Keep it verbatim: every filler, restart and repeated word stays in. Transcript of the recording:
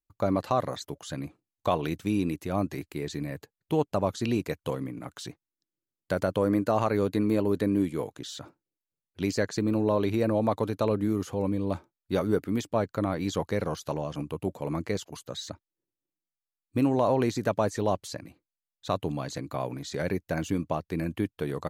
rakkaimmat harrastukseni, kalliit viinit ja antiikkiesineet, tuottavaksi liiketoiminnaksi. Tätä toimintaa harjoitin mieluiten New Yorkissa. Lisäksi minulla oli hieno omakotitalo Djursholmilla ja yöpymispaikkana iso kerrostaloasunto Tukholman keskustassa. Minulla oli sitä paitsi lapseni, satumaisen kaunis ja erittäin sympaattinen tyttö, joka